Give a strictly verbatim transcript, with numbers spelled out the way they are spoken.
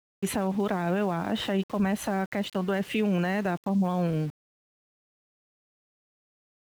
Distribuição rural, eu acho, aí começa a questão do F um, né, da Fórmula um.